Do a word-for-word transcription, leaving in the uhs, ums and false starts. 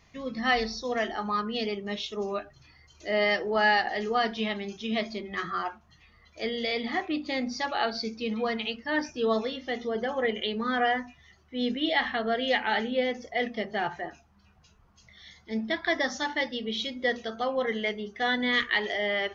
وجود هاي الصورة الأمامية للمشروع والواجهة من جهة النهر. الهابيتنت سبعة وستين هو انعكاس لوظيفة ودور العمارة في بيئة حضرية عالية الكثافة. انتقد صفدي بشدة التطور الذي كان